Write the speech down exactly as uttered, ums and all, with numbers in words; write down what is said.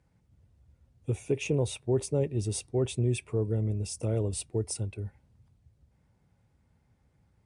The fictional Sports Night is a sports news program in the style of SportsCenter.